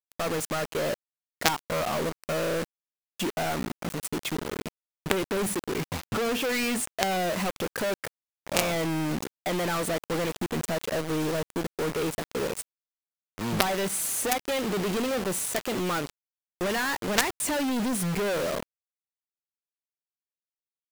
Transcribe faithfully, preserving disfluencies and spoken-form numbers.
farmers market, got her all of her um I was gonna say jewelry, basically groceries, uh helped her cook, and and then I was like, we're gonna keep in touch every like three to four days after this. Mm. By the second the beginning of the second month, when I when I tell you this girl